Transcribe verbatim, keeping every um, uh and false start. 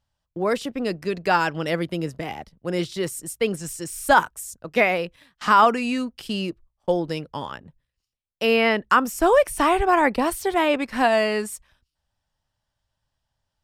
worshiping a good God when everything is bad, when it's just, it's, things just, just sucks, okay? How do you keep holding on? And I'm so excited about our guest today because